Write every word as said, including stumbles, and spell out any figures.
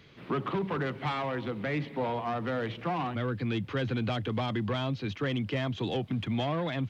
recuperative powers of baseball are very strong. American League President Doctor Bobby Brown says training camps will open tomorrow and